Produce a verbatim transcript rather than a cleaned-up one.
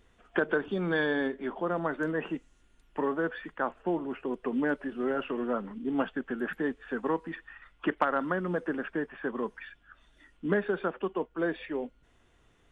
Καταρχήν, η χώρα μας δεν έχει προοδεύσει καθόλου στο τομέα της δωρεάς οργάνων. Είμαστε τελευταίοι της Ευρώπης και παραμένουμε τελευταίοι της Ευρώπης. Μέσα σε αυτό το πλαίσιο